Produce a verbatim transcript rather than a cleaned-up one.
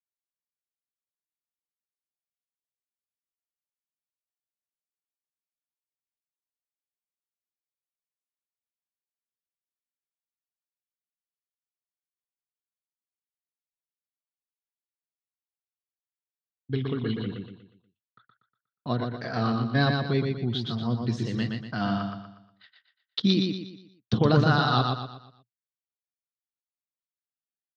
बिल्कुल, बिल्कुल। और अ, मैं आपको एक पूछता हूँ अब इसी में अ, कि थोड़ा-सा आप